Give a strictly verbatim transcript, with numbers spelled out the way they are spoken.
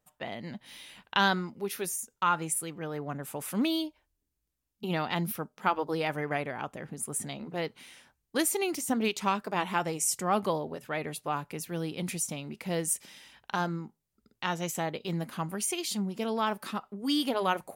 been, um, which was obviously really wonderful for me, you know, and for probably every writer out there who's listening. But listening to somebody talk about how they struggle with writer's block is really interesting because, um, as I said in the conversation, we get a lot of co- we get a lot of